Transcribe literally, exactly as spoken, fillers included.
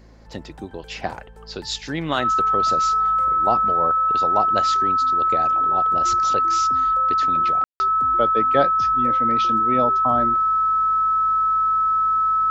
to Google Chat. So it streamlines the process a lot more. There's a lot less screens to look at, a lot less clicks between jobs. But they get the information real time.